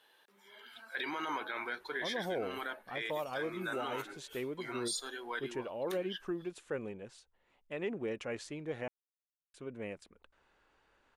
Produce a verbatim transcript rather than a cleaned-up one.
On the whole, I thought I would be wise to stay with a group which had already proved its friendliness, and in which I seemed to have of advancement.